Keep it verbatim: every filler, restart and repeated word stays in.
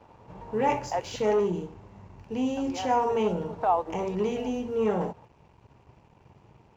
Rex Shelley, Lee Chiaw Meng, and Lily Neo.